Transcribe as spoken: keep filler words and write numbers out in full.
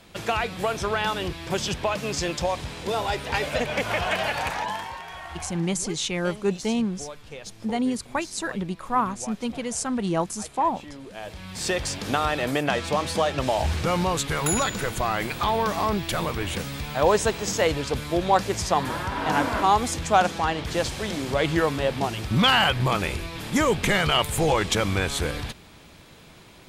A guy runs around and pushes buttons and talks. Well, I, I think... Makes him miss his share of good things. And then he is quite certain to be cross and think it is somebody else's fault. At six, nine, and midnight, so I'm slighting them all. The most electrifying hour on television. I always like to say there's a bull market somewhere, and I promise to try to find it just for you right here on Mad Money. Mad Money. You can't afford to miss it.